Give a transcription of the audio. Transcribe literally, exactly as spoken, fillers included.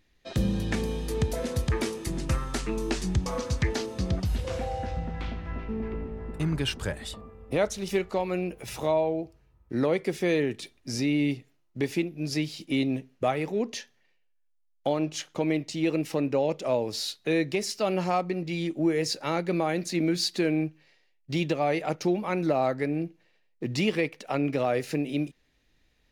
Im Gespräch. Herzlich willkommen, Frau Leukefeld. Sie befinden sich in Beirut und kommentieren von dort aus. Äh, gestern haben die U S A gemeint, sie müssten die drei Atomanlagen direkt angreifen im